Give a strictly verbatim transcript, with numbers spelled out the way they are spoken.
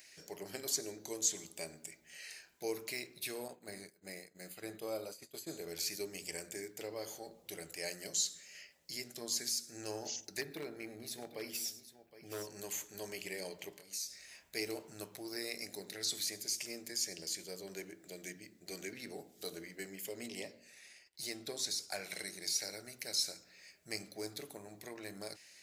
por lo menos en un consultante, porque yo me, me, me enfrento a la situación de haber sido migrante de trabajo durante años y entonces no, dentro de mi mismo país, no, no, no migré a otro país, pero no pude encontrar suficientes clientes en la ciudad donde, donde, donde vivo, donde vive mi familia, y entonces al regresar a mi casa me encuentro con un problema